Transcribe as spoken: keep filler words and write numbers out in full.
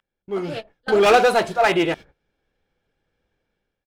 มึงมึงแล้วเราจะใส่ชุดอะไรดีเนี่ย